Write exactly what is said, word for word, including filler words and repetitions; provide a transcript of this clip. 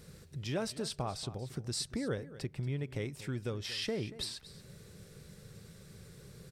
just as possible for the Spirit to communicate through those shapes